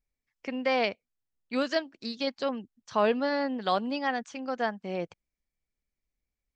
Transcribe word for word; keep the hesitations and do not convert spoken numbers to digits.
근데 요즘 이게 좀 젊은 러닝하는 친구들한테